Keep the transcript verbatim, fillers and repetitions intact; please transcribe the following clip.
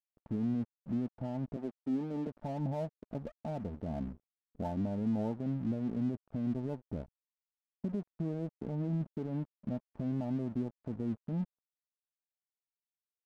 Witness the account of a scene in the farmhouse of Abergann, while Mary Morgan lay in the chamber of death. It is curious or incidents that came under the observation